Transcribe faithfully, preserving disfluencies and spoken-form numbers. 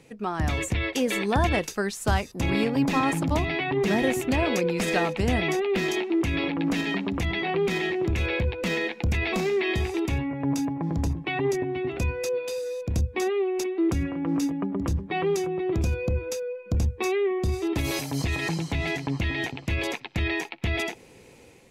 miles. Is love at first sight really possible? Let us know when you stop in.